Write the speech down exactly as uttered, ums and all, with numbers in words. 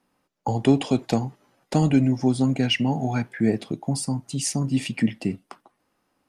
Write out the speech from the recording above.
En d'autres temps, tant de nouveaux engagements auraient pu être consentis sans difficulté.